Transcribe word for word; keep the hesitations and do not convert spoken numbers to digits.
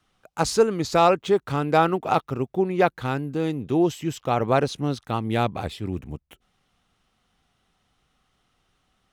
اصل مثال چھےٚ خانٛدانُک اکھ رُکُن یا خانٛدٲنی دوست یُس کارٕبارس منٛز کامیاب آسہِ روٗدمُت۔